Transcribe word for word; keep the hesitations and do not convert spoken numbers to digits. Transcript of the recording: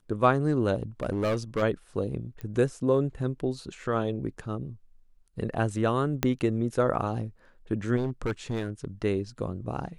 Divinely led by love's bright flame, to this lone temple's shrine we come, and as yon beacon meets our eye, to dream perchance of days gone by.